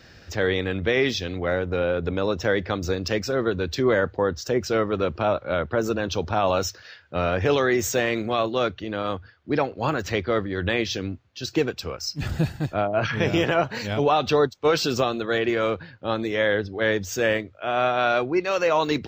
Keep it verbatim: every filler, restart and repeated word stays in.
An invasion where the, the military comes in, takes over the two airports, takes over the uh, presidential palace. Uh, Hillary's saying, well, look, you know, we don't want to take over your nation. Just give it to us. uh, yeah. You know, yeah. While George Bush is on the radio, on the airwaves saying, uh, we know they all need